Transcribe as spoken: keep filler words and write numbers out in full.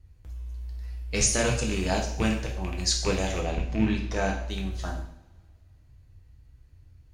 Esta localidad cuenta con una escuela rural pública de infantil.